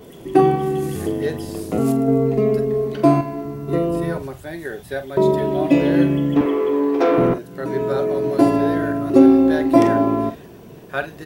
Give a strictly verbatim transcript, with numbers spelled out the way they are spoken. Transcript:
It's, you can see on my finger, it's that much too long there. It's probably about almost there on the back here. How did